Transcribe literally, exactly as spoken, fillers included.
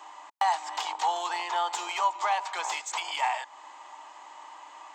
Keep holding on to your breath, cause it's the end.